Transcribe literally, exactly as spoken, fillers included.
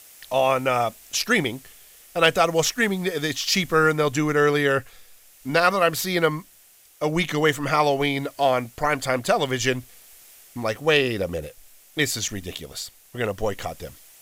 on uh, streaming. And I thought, well, streaming, it's cheaper and they'll do it earlier. Now that I'm seeing them a week away from Halloween on primetime television, I'm like, wait a minute. This is ridiculous. We're going to boycott them.